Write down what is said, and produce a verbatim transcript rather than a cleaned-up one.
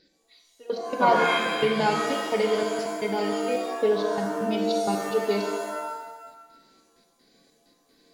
फिर उसके बाद तेल डाल के खड़े गरम मसाले डाल के फिर उसके बाद मिर्च बाकी जो पेस्ट